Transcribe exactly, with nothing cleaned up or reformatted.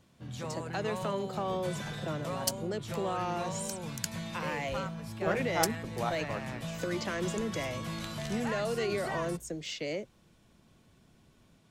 I took other phone calls, I put on a lot of lip gloss, I ordered in like three times in a day. You know that you're on some shit